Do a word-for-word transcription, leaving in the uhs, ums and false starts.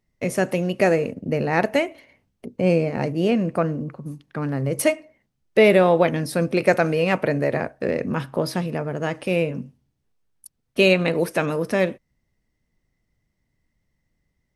esa técnica de, del arte eh, allí en- con, con- con la leche. Pero bueno, eso implica también aprender a- eh, más cosas y la verdad que, que me gusta, me gusta